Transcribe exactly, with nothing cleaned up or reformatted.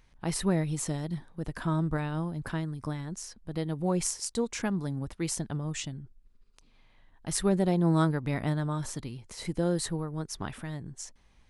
"I swear," he said, with a calm brow and kindly glance, but in a voice still trembling with recent emotion. "I swear that I no longer bear animosity to those who were once my friends.